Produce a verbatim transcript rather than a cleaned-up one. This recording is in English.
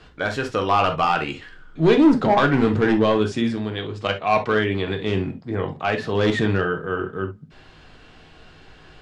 That's just a lot of body. Wiggins guarded him pretty well this season when it was like operating in, in you know, isolation or, or, or